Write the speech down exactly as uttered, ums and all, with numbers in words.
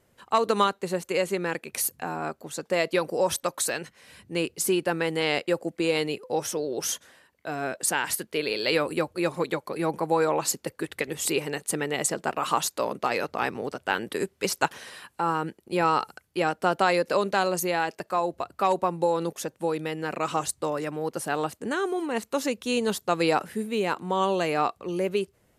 Automaattisesti esimerkiksi, äh, kun sä teet jonkun ostoksen, niin siitä menee joku pieni osuus äh, säästötilille, jo, jo, jo, jo, jonka voi olla sitten kytkenyt siihen, että se menee sieltä rahastoon tai jotain muuta tämän tyyppistä. Ähm, ja ja, tai on tällaisia, että kaupa, kaupan bonukset voi mennä rahastoon ja muuta sellaista. Nämä on mun mielestä tosi kiinnostavia, hyviä malleja levittää